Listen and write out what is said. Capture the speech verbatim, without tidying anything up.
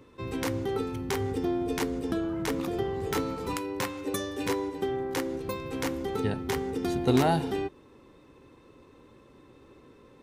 Ya, setelah